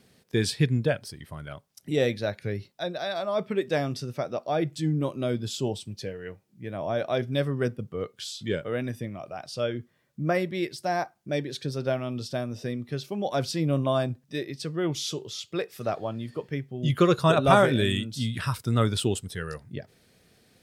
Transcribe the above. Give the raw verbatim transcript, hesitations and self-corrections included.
there's hidden depths that you find out. Yeah, exactly. And and I put it down to the fact that I do not know the source material. You know, I, I've never read the books yeah. or anything like that. So maybe it's that. Maybe it's because I don't understand the theme. Because from what I've seen online, it's a real sort of split for that one. You've got people... You've got to kind of... Apparently, and... you have to know the source material. Yeah.